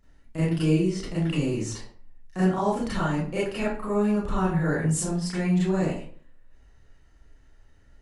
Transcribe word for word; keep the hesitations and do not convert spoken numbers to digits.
and gazed and gazed, and all the time it kept growing upon her in some strange way.